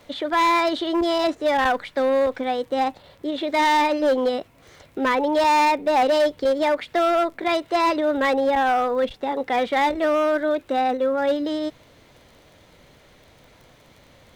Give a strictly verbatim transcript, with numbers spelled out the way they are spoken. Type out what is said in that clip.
Şuvaşine yok krayte işdaline Manye bereki yok kraytelю manye uştan кажалю рутелю ойли